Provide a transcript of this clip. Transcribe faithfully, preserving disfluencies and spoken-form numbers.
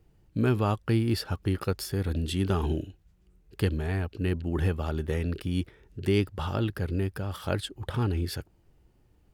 میں واقعی اس حقیقت سے رنجیدہ ہوں کہ میں اپنے بوڑھے والدین کی دیکھ بھال کرنے کا خرچ اٹھا نہیں سکتا۔